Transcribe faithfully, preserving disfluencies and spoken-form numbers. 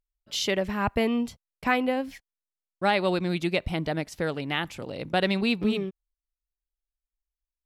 should have happened, kind of. Right. Well, I mean, we do get pandemics fairly naturally, but I mean, we we mm-hmm.